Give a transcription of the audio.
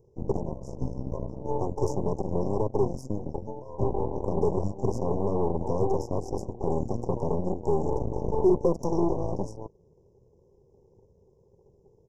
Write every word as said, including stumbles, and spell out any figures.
Cuando los expresaron la voluntad de casarse, sus parientes trataron de impedirlo. Y por tal lugar